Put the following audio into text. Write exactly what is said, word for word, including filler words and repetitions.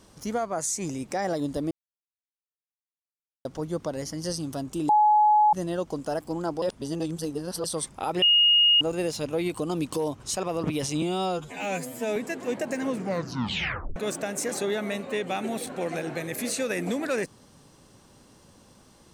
Directiva Basílica, el Ayuntamiento de apoyo para estancias infantiles de enero contará con una buena presencia de esos habla de desarrollo económico, Salvador Villaseñor. Hasta ahorita, ahorita tenemos estancias, obviamente vamos por el beneficio del número de